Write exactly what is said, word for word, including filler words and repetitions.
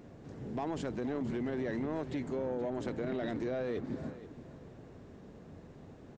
Vamos a tener un primer diagnóstico, vamos a tener la cantidad de